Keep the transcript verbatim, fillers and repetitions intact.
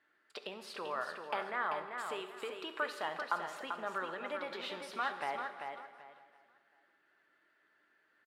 In store. And now, and now save fifty percent on the Sleep Number limited edition smart bed.